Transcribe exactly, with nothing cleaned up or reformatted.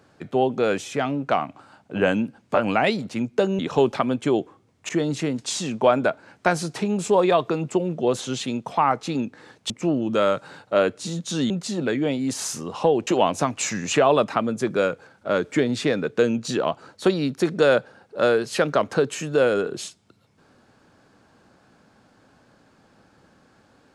多个香港人本来已经登以后，他们就捐献器官的，但是听说要跟中国实行跨境住的呃机制，登记了愿意死后就往上取消了他们这个呃捐献的登记啊，所以这个呃香港特区的。